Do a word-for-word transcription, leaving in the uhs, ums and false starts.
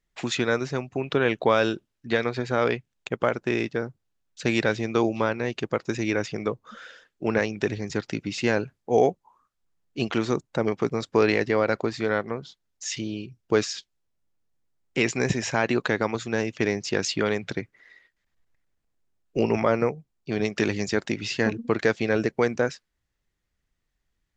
fusionándose a un punto en el cual ya no se sabe qué parte de ella seguirá siendo humana y qué parte seguirá siendo una inteligencia artificial. O incluso también pues nos podría llevar a cuestionarnos si pues es necesario que hagamos una diferenciación entre un humano y una inteligencia artificial, porque a final de cuentas